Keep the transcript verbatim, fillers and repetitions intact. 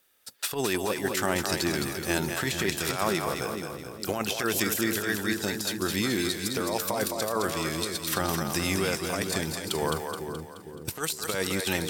fully what you're trying to do and appreciate the value of it. I wanted to share with you three very recent reviews. They're all five-star reviews from the U S iTunes Store. The first is by a user named